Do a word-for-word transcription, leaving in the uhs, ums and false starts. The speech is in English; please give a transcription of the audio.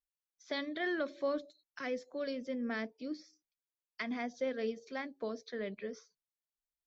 Central Lafourche High School is in Matthews and has a Raceland postal address.